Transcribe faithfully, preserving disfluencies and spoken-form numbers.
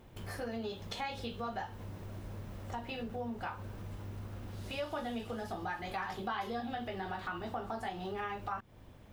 คือนิดแค่คิดว่าแบบถ้าพี่เป็นผู้กำกับพี่ก็ควรจะมีคุณสมบัติในการอธิบายเรื่องที่มันเป็นนามธรรมให้คนเข้าใจง่ายๆปะ